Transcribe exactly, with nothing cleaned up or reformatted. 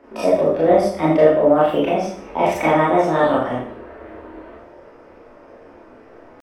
sepultures antropomòrfiques excavades a la roca.